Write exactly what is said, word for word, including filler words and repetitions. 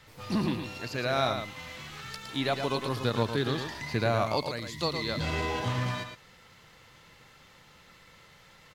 será irá por otros derroteros, será otra historia.